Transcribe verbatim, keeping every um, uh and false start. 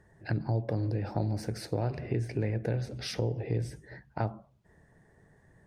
An openly homosexual, his letters show his